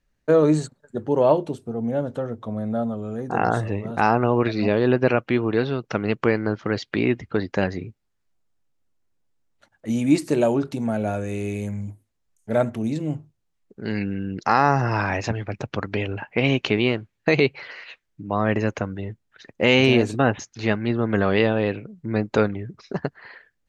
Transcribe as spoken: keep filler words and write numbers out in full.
Pero dices que es de puro autos, pero mira, me estás recomendando la ley de los Ah, sí. audaces. Ah, no, porque si ya vi las de Rápido y Furioso, también se pueden dar for Speed y cositas así. ¿Y viste la última, la de mm, Gran Turismo? Mm, ah, esa me falta por verla. ¡Eh, qué bien! Vamos a ver esa también. ¡Ey, Ya es es- más! Ya mismo me la voy a ver, un Antonio.